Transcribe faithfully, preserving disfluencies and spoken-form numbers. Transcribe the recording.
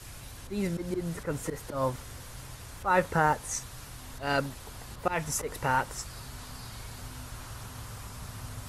These minions consist of five parts, um, five to six parts.